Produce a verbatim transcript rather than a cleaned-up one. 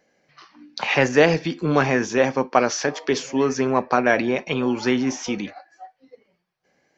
Reserve uma reserva para sete pessoas em uma padaria em Osage City